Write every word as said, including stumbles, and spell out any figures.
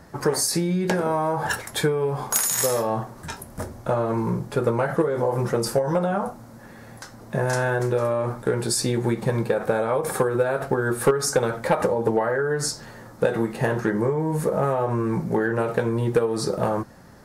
Proceed uh, to the um, to the microwave oven transformer now, and uh, going to see if we can get that out. For that, we're first gonna cut all the wires that we can't remove. Um, we're not gonna need those. Um,